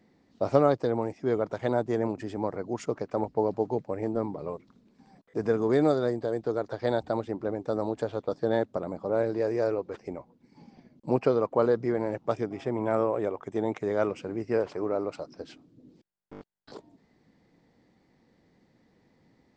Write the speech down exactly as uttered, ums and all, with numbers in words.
La zona oeste del municipio de Cartagena tiene muchísimos recursos que estamos poco a poco poniendo en valor. Desde el gobierno del Ayuntamiento de Cartagena estamos implementando muchas actuaciones para mejorar el día a día de los vecinos, muchos de los cuales viven en espacios diseminados y a los que tienen que llegar los servicios y asegurar los accesos.